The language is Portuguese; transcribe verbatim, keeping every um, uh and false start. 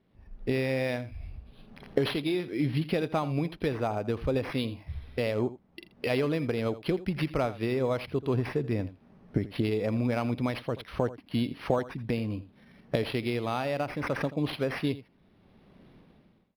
É, eu cheguei e vi que ela estava muito pesada. Eu falei assim, é, eu, aí eu lembrei, o que eu pedi para ver, eu acho que eu estou recebendo. Porque era muito mais forte que Fort, que Fort Benning. Aí eu cheguei lá e era a sensação como se tivesse